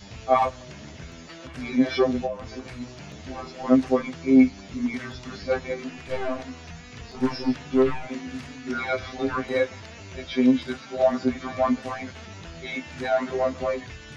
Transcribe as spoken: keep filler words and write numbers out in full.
Uh, the initial velocity was one point eight meters per second down. So this is during the floor hit. It changed its velocity from one point eight down to one point